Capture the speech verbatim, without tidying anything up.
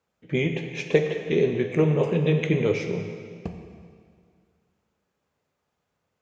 Im Gebiet steckt die Entwicklung noch in den Kinderschuhen.